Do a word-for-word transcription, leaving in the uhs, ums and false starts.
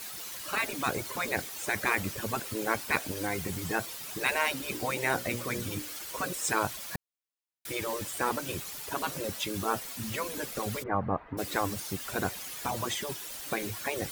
ꯍꯥꯏꯔꯤꯕ ꯑꯩꯈꯣꯏꯅ ꯁꯔꯀꯥꯔꯒꯤ ꯊꯕꯛ ꯉꯥꯛꯇ ꯉꯥꯏꯗꯕꯤꯗ ꯂꯅꯥꯏꯒꯤ ꯑꯣꯏꯅ ꯑꯩꯈꯣꯏꯒꯤ ꯈꯨꯠ ꯁꯥ ꯐꯤꯔꯣꯜ ꯁꯥꯕꯒꯤ ꯊꯕꯛꯅꯆꯤꯡꯕ ꯌꯨꯝꯗ ꯇꯧꯕ ꯌꯥꯕ ꯃꯆꯥ ꯃꯁꯨ ꯈꯔ ꯇꯧꯕꯁꯨ ꯐꯩ ꯍꯥꯏꯅ